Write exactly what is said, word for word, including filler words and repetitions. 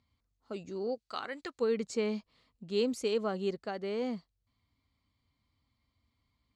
ஐயோ, கரண்ட் போயிடுச்சே, game save ஆகி இருக்காதே.